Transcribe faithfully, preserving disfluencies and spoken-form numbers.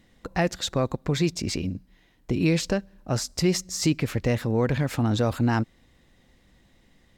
uitgesproken posities in. De eerste als twistzieke vertegenwoordiger van een zogenaamd